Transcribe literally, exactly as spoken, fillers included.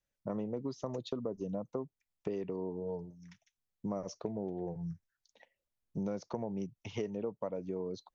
A mí me gusta mucho el vallenato, pero más como, no es como mi género para yo